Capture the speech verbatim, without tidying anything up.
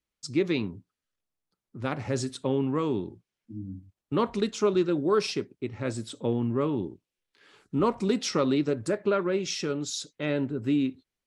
thanksgiving, that has its own role. Mm. Not literally the worship, it has its own role. Not literally the declarations and the